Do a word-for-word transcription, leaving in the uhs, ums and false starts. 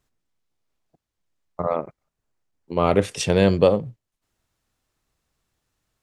آه، ما عرفتش انام بقى.